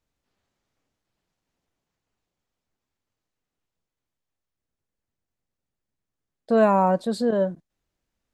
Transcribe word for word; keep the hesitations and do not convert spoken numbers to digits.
对啊，就是